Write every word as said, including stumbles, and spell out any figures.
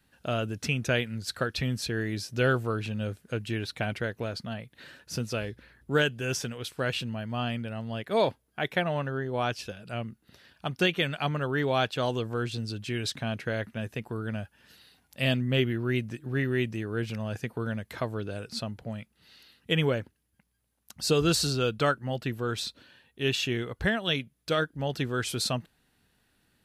uh, the Teen Titans cartoon series, their version of, of Judas Contract last night, since I read this and it was fresh in my mind, and I'm like, oh, I kind of want to rewatch that. Um, I'm thinking I'm going to rewatch all the versions of Judas Contract, and I think we're going to, and maybe read the, reread the original. I think we're going to cover that at some point. Anyway, so this is a Dark Multiverse issue. Apparently, Dark Multiverse was something